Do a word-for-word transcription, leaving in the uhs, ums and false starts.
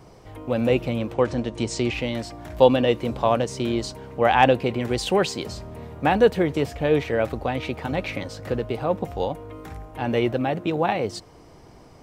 When making important decisions, formulating policies, or allocating resources, mandatory disclosure of Guanxi connections could be helpful, and it might be wise.